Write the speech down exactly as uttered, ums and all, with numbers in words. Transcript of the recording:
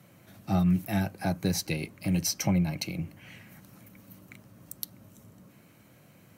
um, at, at this date, and it's twenty nineteen.